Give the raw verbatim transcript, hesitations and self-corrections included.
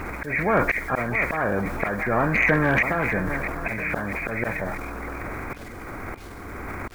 His works are inspired by John Singer Sargent and Frank Frazetta.